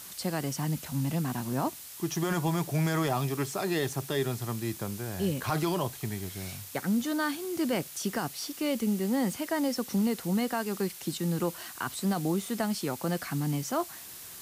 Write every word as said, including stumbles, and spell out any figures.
부채가 돼서 하는 경매를 말하고요. 그 주변에 보면 공매로 양주를 싸게 샀다 이런 사람도 있던데 예. 가격은 어떻게 매겨져요? 양주나 핸드백, 지갑, 시계 등등은 세관에서 국내 도매 가격을 기준으로 압수나 몰수 당시 여건을 감안해서